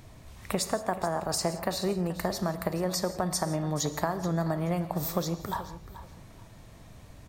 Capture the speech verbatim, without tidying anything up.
Aquesta etapa de recerques rítmiques marcaria el seu pensament musical d'una manera inconfusible.